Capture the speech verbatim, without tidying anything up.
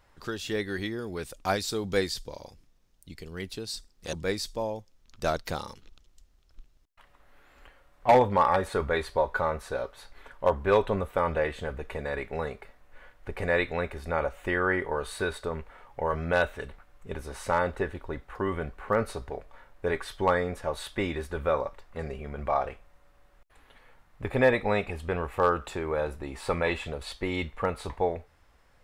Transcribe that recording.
Chris Yeager here with I S O Baseball. You can reach us at baseball dot com. All of my I S O Baseball concepts are built on the foundation of the kinetic link. The kinetic link is not a theory or a system or a method. It is a scientifically proven principle that explains how speed is developed in the human body. The kinetic link has been referred to as the summation of speed principle,